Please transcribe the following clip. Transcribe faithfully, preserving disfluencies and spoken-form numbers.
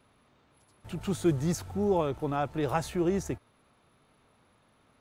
Tout, tout ce discours qu'on a appelé rassuriste,